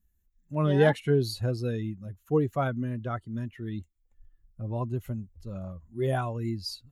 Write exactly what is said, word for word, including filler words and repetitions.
one of yeah. the extras has a like forty-five minute documentary of all different uh, realities